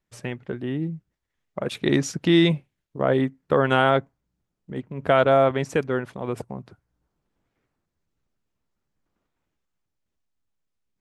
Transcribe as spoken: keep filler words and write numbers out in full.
sempre ali. Acho que é isso que vai tornar meio que um cara vencedor no final das contas.